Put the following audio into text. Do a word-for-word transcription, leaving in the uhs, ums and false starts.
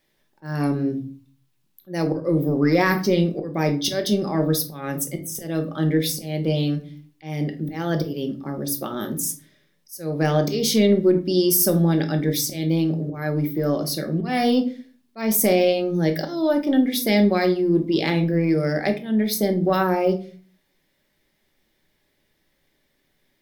um, that we're overreacting, or by judging our response instead of understanding and validating our response. So validation would be someone understanding why we feel a certain way by saying like, oh, I can understand why you would be angry, or I can understand why